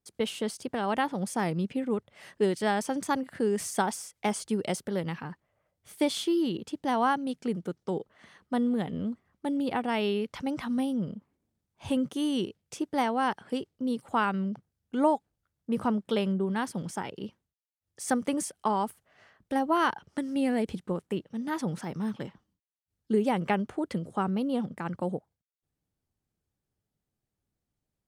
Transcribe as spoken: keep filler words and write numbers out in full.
suspicious ที่แปลว่าน่าสงสัยมีพิรุธหรือจะสั้นๆก็คือ sus s u s ไปเลยนะคะ fishy ที่แปลว่ามีกลิ่นตุๆมันเหมือนมันมีอะไรทะเม้งทะเม้ง hanky ที่แปลว่าเฮ้ยมีความโลกมีความเกรงดูน่าสงสัย something's off แปลว่ามันมีอะไรผิดปกติมันน่าสงสัยมากเลยหรืออย่างการพูดถึงความไม่เนียนของการโกหก